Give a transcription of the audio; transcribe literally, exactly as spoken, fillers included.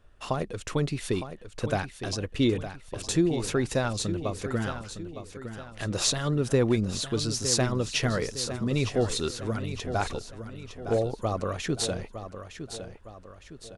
height of twenty feet to that, as it appeared, of two or three thousand above the ground. And the sound of their wings was as the sound of chariots of many horses running to battle. Or rather, I should say,